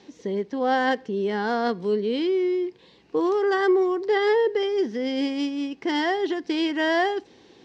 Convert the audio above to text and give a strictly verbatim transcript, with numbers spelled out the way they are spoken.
C'est toi qui as voulu, pour l'amour d'un baiser, que je t'ai refusé.